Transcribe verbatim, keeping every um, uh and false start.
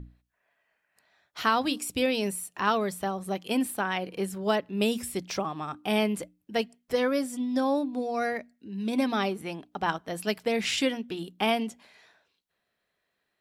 How we experience ourselves, like inside, is what makes it trauma. And like there is no more minimizing about this. Like there shouldn't be. And